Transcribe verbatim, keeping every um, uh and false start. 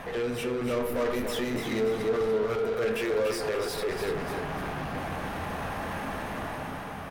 whose rule of forty-three years over the country was devastated.